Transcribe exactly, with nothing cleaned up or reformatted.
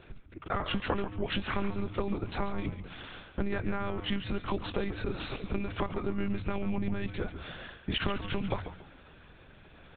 actually trying to wash his hands in the film at the time, and yet now, due to the cult status and the fact that The Room is now a moneymaker, he's trying to jump back